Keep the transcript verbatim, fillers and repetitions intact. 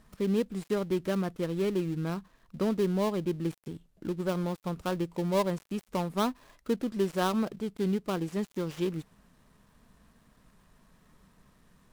entraîné plusieurs dégâts matériels et humains, dont des morts et des blessés. Le gouvernement central des Comores insiste en vain que toutes les armes détenues par les insurgés lui